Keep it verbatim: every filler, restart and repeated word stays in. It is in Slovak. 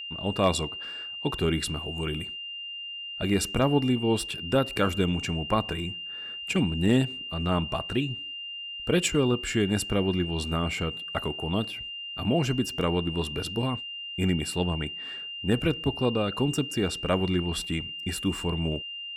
otázok, o ktorých sme hovorili. Ak je spravodlivosť dať každému, čo mu patrí, čo mne a nám patrí? Prečo je lepšie nespravodlivosť znášať ako konať? A môže byť spravodlivosť bez Boha? Inými slovami, nepredpokladá koncepcia spravodlivosti istú formu